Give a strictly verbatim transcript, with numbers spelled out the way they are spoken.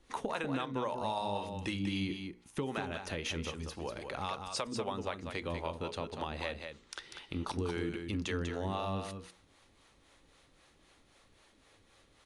quite a number of the film adaptations of his work. Uh, some of the ones I can think of off the top of my head include Enduring Love,